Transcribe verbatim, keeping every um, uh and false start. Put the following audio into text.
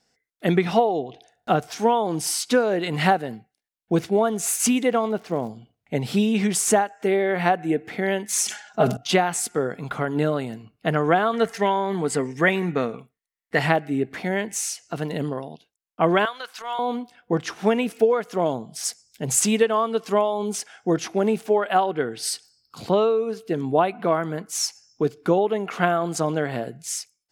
And behold, a throne stood in heaven, with one seated on the throne. And he who sat there had the appearance of jasper and carnelian. And around the throne was a rainbow that had the appearance of an emerald. Around the throne were twenty-four thrones, and seated on the thrones were twenty-four elders, clothed in white garments with golden crowns on their heads.